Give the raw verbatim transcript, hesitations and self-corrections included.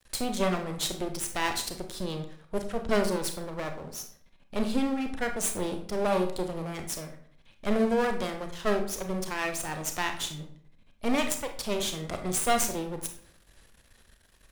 two gentlemen should be dispatched to the king with proposals from the rebels. And Henry purposely delayed giving an answer, and allured them with hopes of entire satisfaction, an expectation that necessity would